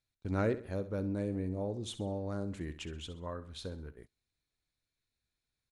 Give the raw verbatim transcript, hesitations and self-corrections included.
Tonight have been naming all the small land features of our vicinity.